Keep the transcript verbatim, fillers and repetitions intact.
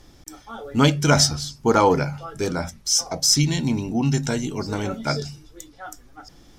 No hay trazas, por ahora, del ábside ni ningún detalle ornamental.